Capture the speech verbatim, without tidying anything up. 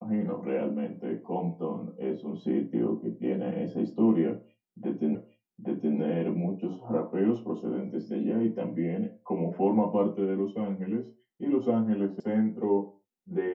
Ay, no, realmente Compton es un sitio que tiene esa historia de, ten- de tener muchos raperos procedentes de allá y también como forma parte de Los Ángeles, y Los Ángeles es centro